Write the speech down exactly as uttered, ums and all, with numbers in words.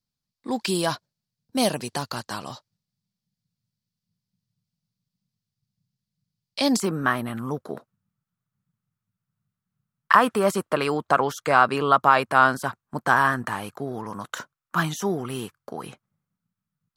Lukija Mervi Takatalo. Ensimmäinen luku. Äiti esitteli uutta ruskeaa villapaitaansa, mutta ääntä ei kuulunut, vain suu liikkui.